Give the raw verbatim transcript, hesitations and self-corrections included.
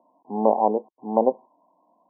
menit